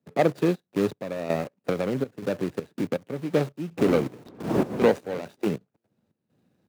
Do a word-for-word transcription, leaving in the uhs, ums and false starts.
parches, que es para tratamiento de cicatrices hipertróficas y queloides, trofolastin.